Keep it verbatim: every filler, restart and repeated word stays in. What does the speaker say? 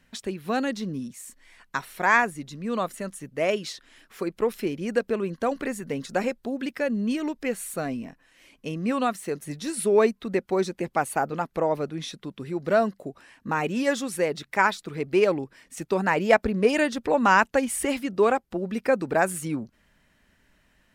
Ivana Diniz. A frase, de mil novecentos e dez, foi proferida pelo então presidente da República, Nilo Peçanha. Em mil novecentos e dezoito, depois de ter passado na prova do Instituto Rio Branco, Maria José de Castro Rebelo se tornaria a primeira diplomata e servidora pública do Brasil.